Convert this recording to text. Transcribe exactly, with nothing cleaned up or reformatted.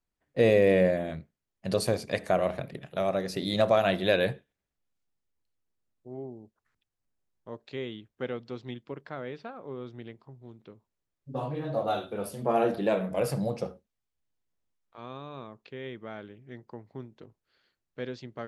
Eh, entonces es caro Argentina, la verdad que sí. Y no pagan alquiler, ¿eh? Uh, ok, pero ¿dos mil por cabeza o dos mil en conjunto? Dos mil en total, pero sin pagar alquiler, me parece mucho. Ah, ok, vale, en conjunto, pero sin pagar